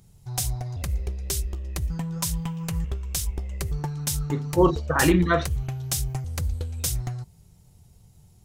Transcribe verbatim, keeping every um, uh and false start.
الكورس تعليم نفسي